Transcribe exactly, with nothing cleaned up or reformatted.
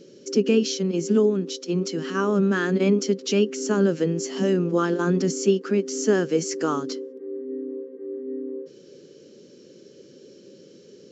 Investigation is launched into how a man entered Jake Sullivan's home while under Secret Service guard.